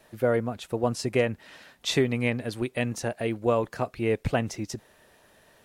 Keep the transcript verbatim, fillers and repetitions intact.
very much for once again tuning in as we enter a World Cup year. Plenty to